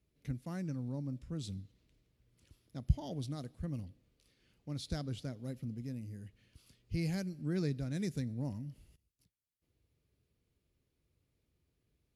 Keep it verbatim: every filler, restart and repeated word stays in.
confined in a Roman prison. Now, Paul was not a criminal. I want to establish that right from the beginning here. He hadn't really done anything wrong.